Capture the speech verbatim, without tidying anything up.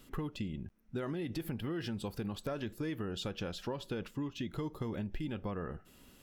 Protein. There are many different versions of the nostalgic flavors such as frosted, fruity, cocoa and peanut butter.